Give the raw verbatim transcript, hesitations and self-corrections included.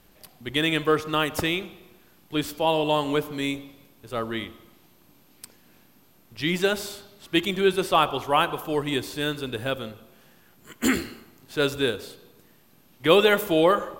Beginning in verse nineteen, please follow along with me as I read. Jesus, speaking to his disciples right before he ascends into heaven, says this, "Go therefore